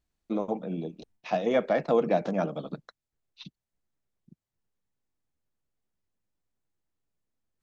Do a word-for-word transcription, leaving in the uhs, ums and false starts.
اللي هم الحقيقيه بتاعتها وارجع تاني على بلدك.